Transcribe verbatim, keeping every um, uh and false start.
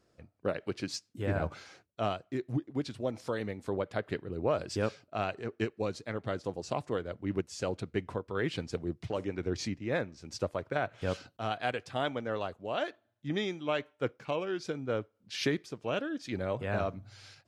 right? Which is, yeah. you know, uh, it, which is one framing for what Typekit really was. Yep. Uh, it, it was enterprise level software that we would sell to big corporations and we would plug into their C D Ns and stuff like that. Yep. Uh, at a time when they're like, what? You mean like the colors and the shapes of letters? You know? Yeah. Um,